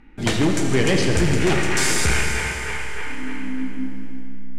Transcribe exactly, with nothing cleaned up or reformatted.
Vision, vous verrez, ça fait du bien.